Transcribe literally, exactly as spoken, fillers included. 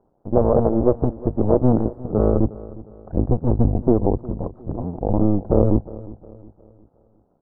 mittlerweile über fünfzig geworden ist, äh, eigentlich aus dem Hobby rausgewachsen. Und äh,